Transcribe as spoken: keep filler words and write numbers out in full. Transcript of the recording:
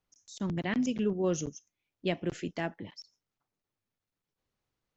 Són grans i globosos, i aprofitables.